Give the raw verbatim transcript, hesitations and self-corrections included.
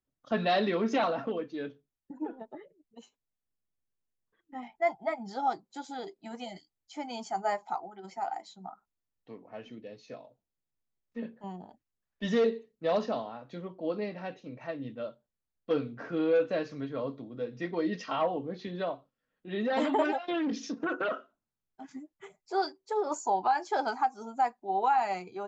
很难留下来，我觉得。哎，那那你之后就是有点确定想在法国留下来是吗？对，我还是有点小。嗯，毕竟你要想啊，就是国内他挺看你的本科在什么学校读的，结果一查我们学校，人家都不认识。就是就是索邦确实他只是在国外有